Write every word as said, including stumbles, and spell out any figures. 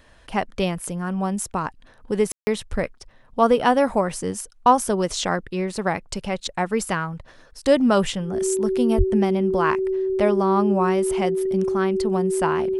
kept dancing on one spot, with his ears pricked, while the other horses, also with sharp ears erect to catch every sound, stood motionless, looking at the men in black, their long, wise heads inclined to one side.